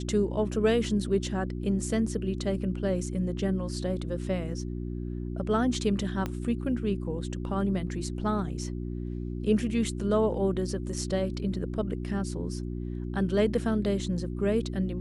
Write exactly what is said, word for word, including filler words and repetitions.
to alterations which had insensibly taken place in the general state of affairs, obliged him to have frequent recourse to parliamentary supplies, introduced the lower orders of the state into the public castles, and laid the foundations of great and